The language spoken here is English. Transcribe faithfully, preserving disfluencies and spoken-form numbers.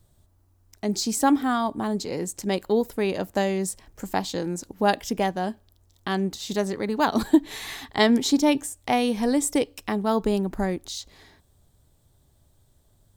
And she somehow manages to make all three of those professions work together, and she does it really well. um, she takes a holistic and well-being approach